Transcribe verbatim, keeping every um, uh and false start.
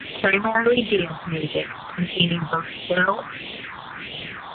primarily dance music, containing both still